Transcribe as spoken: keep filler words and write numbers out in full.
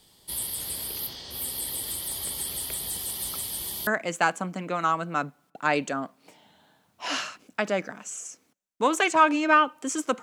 Is that something going on with my... I don't... I digress. What was I talking about? This is the